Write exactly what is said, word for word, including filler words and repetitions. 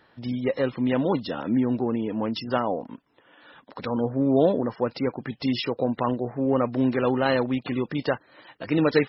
ya elfu mia moja miongoni mwa nchi zao. Mkutano huo unafuatia kupitishwa kwa mpango huo na bunge la Ulaya wiki iliyopita, lakini mataifa